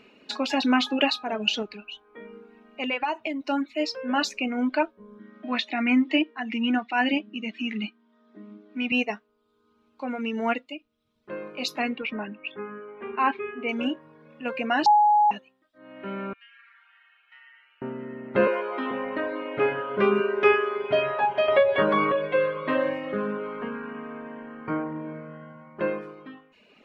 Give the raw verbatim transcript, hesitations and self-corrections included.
cosas más duras para vosotros. Elevad entonces más que nunca vuestra mente al Divino Padre y decidle: mi vida, como mi muerte, está en tus manos. Haz de mí lo que más te agrade.